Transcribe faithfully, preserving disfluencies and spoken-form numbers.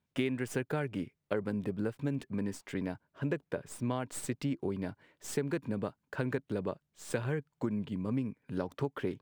ꯀꯦꯟꯗ꯭ꯔ ꯁꯔꯀꯥꯔꯒꯤ urban development ꯃꯤꯅꯤꯁꯇ꯭ꯔꯤꯅ ꯍꯟꯗꯛꯇ ꯁ꯭ꯃꯥꯔꯠ ꯁꯤꯇꯤ ꯑꯣꯏꯅ ꯁꯦꯝꯒꯠꯅꯕ ꯈꯟꯒꯠꯂꯕ ꯁꯍꯔ ꯀꯨꯟꯒꯤ ꯃꯃꯤꯡ ꯂꯥꯎꯊꯣꯛꯈ꯭ꯔꯦ꯫